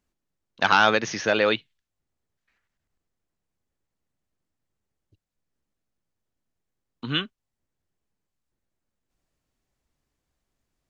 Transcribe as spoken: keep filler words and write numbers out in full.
Ajá, a ver si sale hoy. Ujú.